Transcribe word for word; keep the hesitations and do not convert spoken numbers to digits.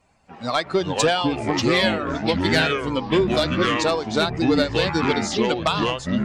Now, I couldn't tell from here, looking at it from the booth, I couldn't tell exactly where that landed, but it seemed to bounce